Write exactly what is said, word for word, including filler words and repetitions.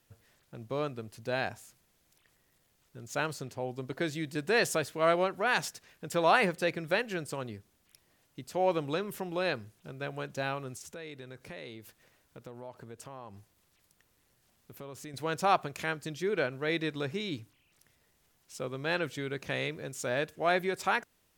and burned them to death. Then Samson told them, "Because you did this, I swear I won't rest until I have taken vengeance on you." He tore them limb from limb and then went down and stayed in a cave at the rock of Etam. The Philistines went up and camped in Judah and raided Lehi. So the men of Judah came and said, "Why have you attacked